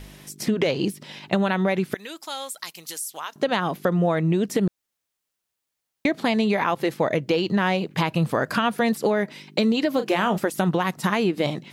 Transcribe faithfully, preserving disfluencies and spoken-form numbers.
two days. And when I'm ready for new clothes, I can just swap them out for more new to me. You're planning your outfit for a date night, packing for a conference, or in need of a gown for some black tie event.